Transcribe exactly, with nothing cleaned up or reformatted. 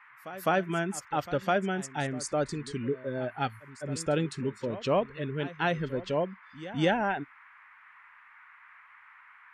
Five months. After five months, I am starting to look. Uh, I'm starting to look for a job, and when I have a job, yeah.